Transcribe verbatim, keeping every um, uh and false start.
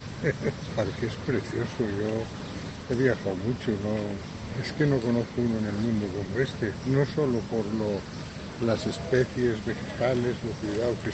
Parque es precioso, yo he viajado mucho, no, es que no conozco uno en el mundo como este, no solo por lo, las especies vegetales, lo cuidado que